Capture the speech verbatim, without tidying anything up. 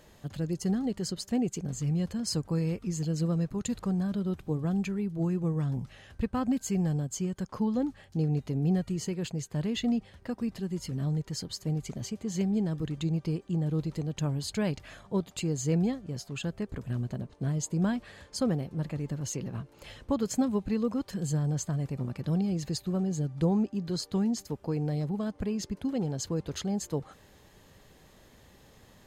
А традиционалните собственици на земјата со кои изразуваме почит кон народот Вурунджери Вој Вурунг, припадници на нацијата Кулен, нивните минати и сегашни старешини, како и традиционалните собственици на сите земји на абориджините и народите на Торес Стрейт, од чија земја ја слушате програмата на петнаесети мај со мене Маргарита Василева. Подоцна во прилогот за настанете во Македонија известуваме за Дом и достоинство кои најавуваат преиспитување на своето членство